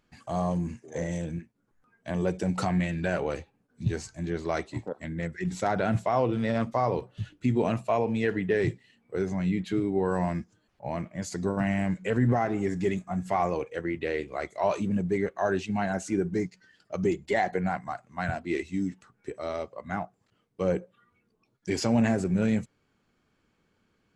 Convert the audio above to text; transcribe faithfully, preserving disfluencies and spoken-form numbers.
um, and and let them come in that way, and just and just like you. Okay. And if they decide to unfollow, then they unfollow. People unfollow me every day, whether it's on YouTube or on on Instagram. Everybody is getting unfollowed every day. Like all, even the bigger artists, you might not see the big a big gap, and that might might not be a huge uh, amount, but if someone has a million